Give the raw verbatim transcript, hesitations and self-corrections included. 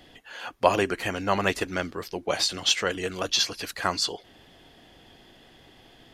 Barley became a nominated member of the Western Australian Legislative Council.